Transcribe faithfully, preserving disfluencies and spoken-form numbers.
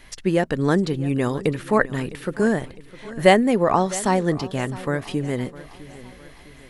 to be up in London, you know, in a fortnight for good. Then they were all silent again for a few minutes.